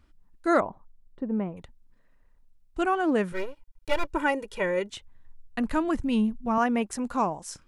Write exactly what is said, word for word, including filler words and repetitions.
Girl, to the maid, put on a livery, get up behind the carriage, and come with me while I make some calls.